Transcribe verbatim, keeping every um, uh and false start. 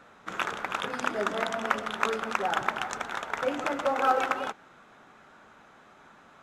Please attend me, please. Please go out.